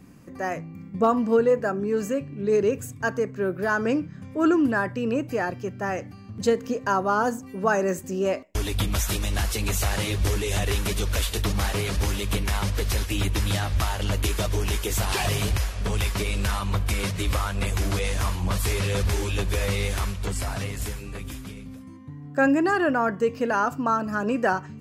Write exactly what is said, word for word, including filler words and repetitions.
Bomb ਭੋਲੇ ਦਾ music, lyrics ਅਤੇ programming Illuminati ਨੇ ਤਿਆਰ ਕੀਤਾ ਹੈ, जबकि आवाज वायरस दी है। भोले की मस्ती में नाचेंगे सारे, भोले हरेंगे जो कष्ट तुम्हारे, भोले के नाम पे चलती है दुनिया, पार लगेगा भोले के सहारे। भोले के नाम के दीवाने हुए हम, फिर भूल गए हम तो सारे जिंदगी के। कंगना रनौत के खिलाफ मानहानि दा